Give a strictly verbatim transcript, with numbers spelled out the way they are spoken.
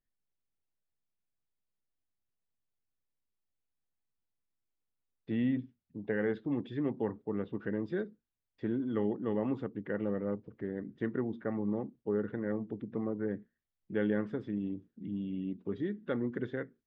Sí, te agradezco muchísimo por, por las sugerencias. Sí, lo, lo vamos a aplicar, la verdad, porque siempre buscamos, ¿no? Poder generar un poquito más de, de alianzas y, y, pues sí, también crecer.